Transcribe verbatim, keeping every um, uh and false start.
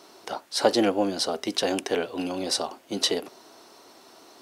사진을 보면서 D자 형태를 응용해서 인체에